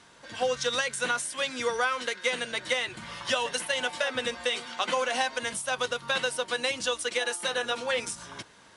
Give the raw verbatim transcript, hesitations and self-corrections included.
Hold your legs and I swing you around again and again. Yo, this ain't a feminine thing. I'll go to heaven and sever the feathers of an angel to get a set of them wings.